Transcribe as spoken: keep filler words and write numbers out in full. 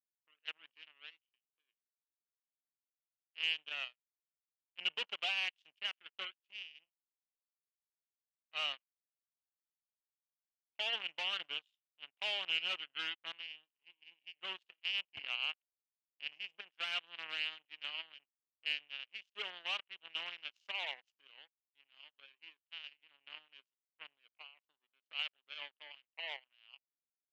for every generation too. And uh, in the book of Acts, in chapter thirteen, uh, Paul and Barnabas, and Paul and another group, I mean, he, he goes to Antioch, and he's been traveling around, you know, and, and uh, he's still, a lot of people know him as Saul still, you know, but he's kind of, you know, known as from the apostles, the disciples, they all call him Paul now.